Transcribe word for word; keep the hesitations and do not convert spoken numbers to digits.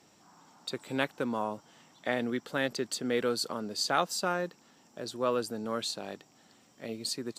to connect them all, and we planted tomatoes on the south side as well as the north side. And you can see the